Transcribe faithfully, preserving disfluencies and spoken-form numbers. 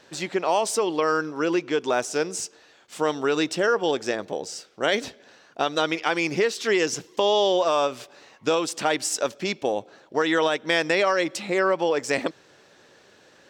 You can also learn really good lessons from really terrible examples, right? Um, I mean, I mean, history is full of those types of people where you're like, man, they are a terrible example.